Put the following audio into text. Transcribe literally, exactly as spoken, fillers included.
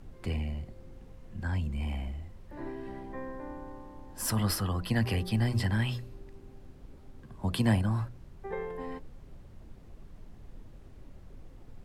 ってないね。そろそろ起きなきゃいけないんじゃない？起きないの？